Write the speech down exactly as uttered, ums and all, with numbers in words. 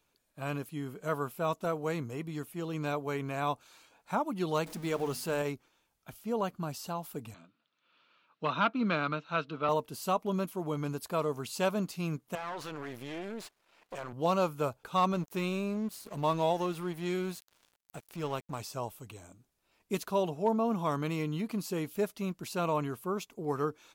And if you've ever felt that way, maybe you're feeling that way now, how would you like to be able to say, I feel like myself again? Well, Happy Mammoth has developed a supplement for women that's got over seventeen thousand reviews. And one of the common themes among all those reviews, I feel like myself again. It's called Hormone Harmony, and you can save fifteen percent on your first order